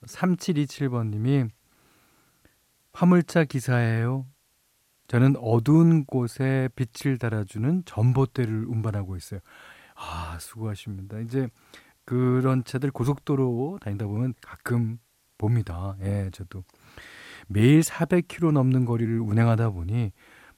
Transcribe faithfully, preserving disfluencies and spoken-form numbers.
삼칠이칠 번님이 화물차 기사예요. 저는 어두운 곳에 빛을 달아주는 전봇대를 운반하고 있어요. 아, 수고하십니다. 이제 그런 차들 고속도로 다니다 보면 가끔 봅니다. 예, 저도 매일 사백 킬로미터 넘는 거리를 운행하다 보니